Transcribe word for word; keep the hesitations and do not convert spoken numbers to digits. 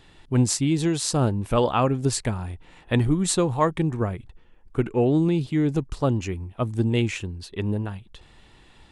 when Caesar's son fell out of the sky, and whoso hearkened right could only hear the plunging of the nations in the night.